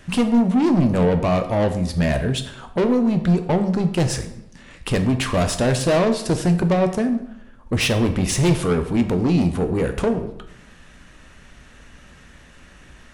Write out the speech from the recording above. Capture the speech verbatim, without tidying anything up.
Can we really know about all these matters, or will we be only guessing? Can we trust ourselves to think about them, or shall we be safer if we believe what we are told?